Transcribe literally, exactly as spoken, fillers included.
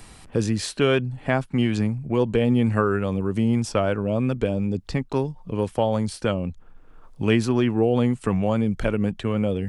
As he stood, half musing, Will Banion heard on the ravine side around the bend the tinkle of a falling stone, lazily rolling from one impediment to another.